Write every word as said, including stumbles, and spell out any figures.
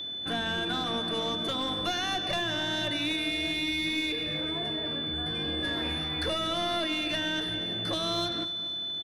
たのことばかり恋がこん